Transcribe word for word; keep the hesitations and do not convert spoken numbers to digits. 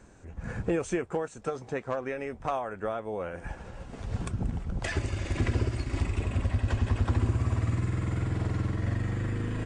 And you'll see, of course, it doesn't take hardly any power to drive away.